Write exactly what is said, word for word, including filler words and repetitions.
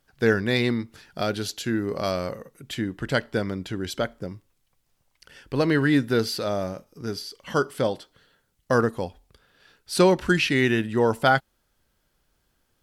their name, uh, just to uh, to protect them and to respect them. But let me read this uh, this heartfelt article. So appreciated your fact.